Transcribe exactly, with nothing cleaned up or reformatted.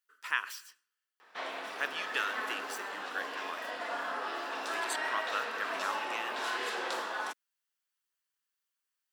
Past. Have you done things that you regret in your life? They just crop up every now and again.